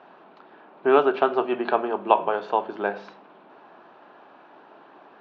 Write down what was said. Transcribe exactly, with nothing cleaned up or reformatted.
because the chance of you becoming a block by yourself is less.